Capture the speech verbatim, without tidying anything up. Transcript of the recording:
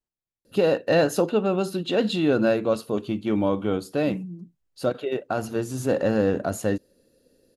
Que é, é- são problemas do dia a dia, né? Igual você falou que Gilmore Girls tem. Uhum. Só que às vezes é, é, a série